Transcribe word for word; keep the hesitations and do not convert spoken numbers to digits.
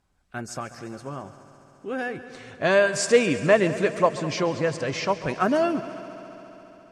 And cycling as well. Way. Uh, Steve, men in flip-flops and shorts yesterday shopping. I know.